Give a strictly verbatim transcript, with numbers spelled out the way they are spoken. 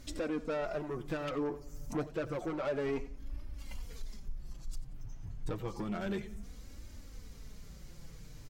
اشترط المبتاع متفق عليه. متفق عليه.